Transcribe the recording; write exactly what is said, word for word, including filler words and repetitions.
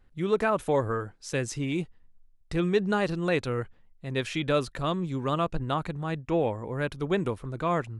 "You look out for her," says he, "till midnight and later, and if she does come, you run up and knock at my door or at the window from the garden.